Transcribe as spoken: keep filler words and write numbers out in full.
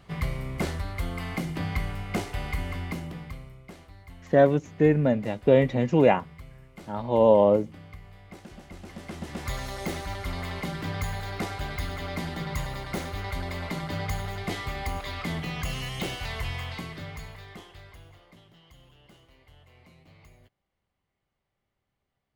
self statement 个人陈述呀，然后